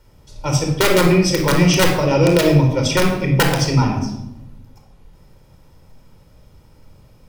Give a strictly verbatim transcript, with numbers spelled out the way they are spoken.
Aceptó reunirse con ellos para ver la demostración en pocas semanas.